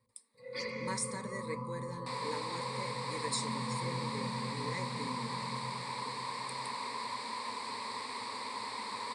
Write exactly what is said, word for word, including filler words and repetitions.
Más tarde recuerdan la muerte y resurrección de Lightning.